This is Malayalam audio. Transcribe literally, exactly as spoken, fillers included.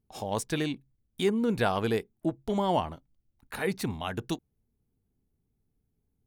ഹോസ്റ്റലിൽ എന്നും രാവിലെ ഉപ്പുമാവ് ആണ്, കഴിച്ച് മടുത്തു.